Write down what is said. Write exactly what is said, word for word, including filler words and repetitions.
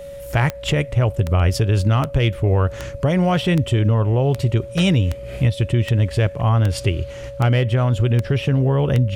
fact-checked health advice that is not paid for, brainwashed into, nor loyalty to any institution except honesty. I'm Ed Jones with Nutrition World, and